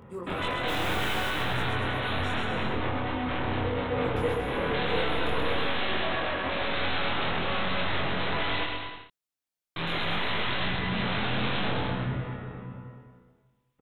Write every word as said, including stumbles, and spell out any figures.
julkaistaan.